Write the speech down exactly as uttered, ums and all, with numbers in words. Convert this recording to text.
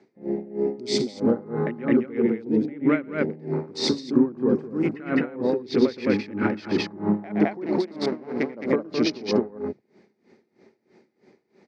the slaughter, and young Bailey's nickname Rabbit, was soon grew into a three-time all selection in high school. After quitting working in a furniture store,